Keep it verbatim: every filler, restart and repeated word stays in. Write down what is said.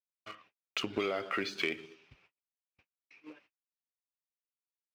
Tubular Christi.